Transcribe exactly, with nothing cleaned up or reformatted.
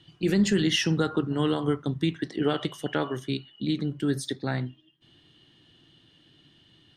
Eventually Shunga could no longer compete with erotic photography, leading to its decline.